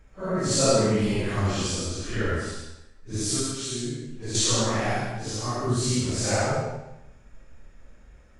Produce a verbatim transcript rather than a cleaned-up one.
Harvey suddenly became conscious of his appearance. His silk suit, his straw hat, his awkward seat in the saddle.